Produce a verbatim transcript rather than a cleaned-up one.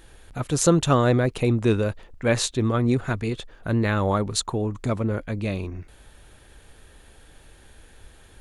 After some time I came thither, dressed in my new habit, and now I was called governor again.